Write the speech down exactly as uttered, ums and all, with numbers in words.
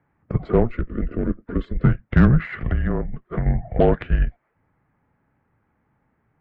The township included present-day Girish, Leon, and Markey.